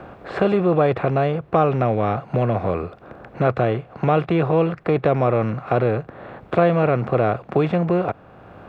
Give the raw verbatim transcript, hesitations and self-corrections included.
सोलिबोबाय थानाय पालनावआ मन'हल, नाथाय माल्टी-हल कैटामारन आरो ट्राइमारानफोरा बयजोंबो